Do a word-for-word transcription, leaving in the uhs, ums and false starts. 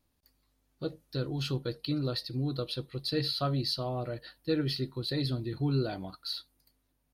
Põtter usub, et kindlasti muudab see protsess Savisaare tervisliku seisundi hullemaks.